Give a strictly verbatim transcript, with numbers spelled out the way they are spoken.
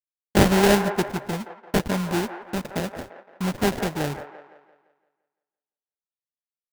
un ruelle du Petit Pont, soixante-deux, cent trente, Montreuil-sur-Blaise.